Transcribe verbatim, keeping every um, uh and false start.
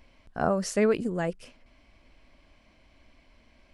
Oh, say what you like.